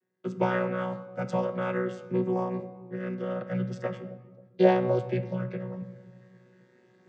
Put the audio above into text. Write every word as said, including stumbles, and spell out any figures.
It's bio now. That's all that matters. Move along and uh, end the discussion. Yeah, most people aren't going to